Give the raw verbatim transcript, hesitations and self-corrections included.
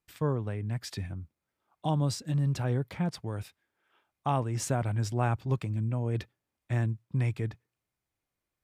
Fur lay next to him, almost an entire cat's worth. Ollie sat on his lap looking annoyed and naked.